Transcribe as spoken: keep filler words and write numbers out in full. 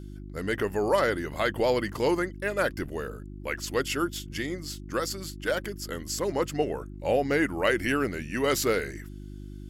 They make a variety of high-quality clothing and activewear, like sweatshirts, jeans, dresses, jackets, and so much more, all made right here in the U S A.